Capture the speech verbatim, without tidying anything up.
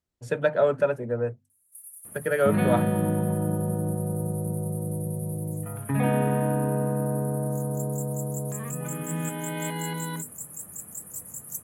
هسيب لك اول ثلاث اجابات. انت كده جاوبت واحده.